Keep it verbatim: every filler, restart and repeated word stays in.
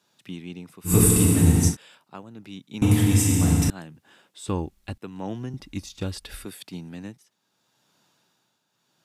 Speed reading for fifteen minutes. I want to be increasing my time. So at the moment, it's just fifteen minutes.